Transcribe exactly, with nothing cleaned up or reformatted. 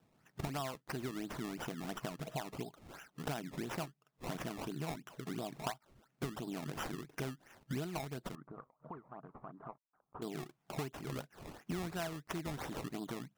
看到这些如此显拿条的画作，感觉上好像是乱涂乱画。更重要的是，跟原来的整个绘画的传统就脱节了。因为在这段时期当中，